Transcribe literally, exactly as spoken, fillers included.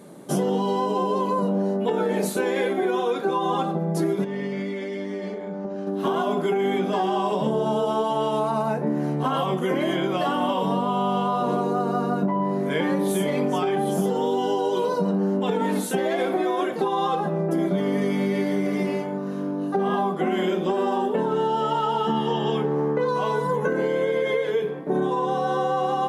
Oh, my Saviour God, to thee, how great thou art, how great thou art. Then sing my soul, my Saviour God, to thee, how great thou art, how great thou art.